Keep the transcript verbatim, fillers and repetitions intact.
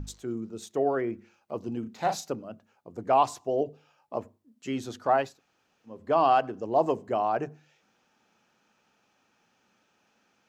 to the story of the New Testament, of the gospel of Jesus Christ, of God, of the love of God.